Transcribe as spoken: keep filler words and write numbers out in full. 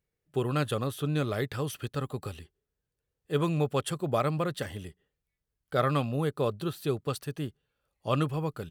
ପୁରୁଣା ଜନଶୂନ୍ୟ light house ଭିତରକୁ ଗଲି ଏବଂ ମୋ ପଛକୁ ବାରମ୍ବାର ଚାହିଁଲି, କାରଣ ମୁଁ ଏକ ଅଦୃଶ୍ୟ ଉପସ୍ଥିତି ଅନୁଭବ କଲି।